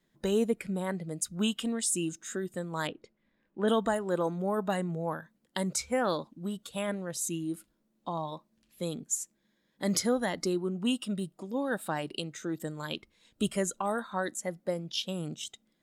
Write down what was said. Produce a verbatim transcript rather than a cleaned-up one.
obey the commandments, we can receive truth and light, little by little, more by more, until we can receive all things. Until that day when we can be glorified in truth and light, because our hearts have been changed